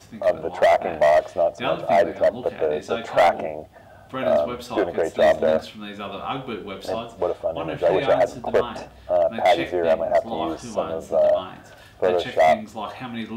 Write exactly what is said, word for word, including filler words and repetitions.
of the tracking box, not so much iDetect, but the, the tracking. Brendan's um, website doing a great job there. From these other UGBoot websites. And what a fun image. I wish I had clipped uh, Patty's ear. I might have to use some of uh, Photoshop. They check things like how many